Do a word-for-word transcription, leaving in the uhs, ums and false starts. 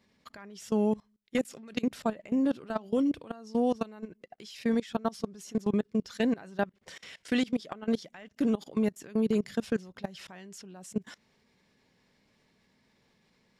gar nicht so jetzt unbedingt vollendet oder rund oder so, sondern ich fühle mich schon noch so ein bisschen so mittendrin. Also da fühle ich mich auch noch nicht alt genug, um jetzt irgendwie den Griffel so gleich fallen zu lassen.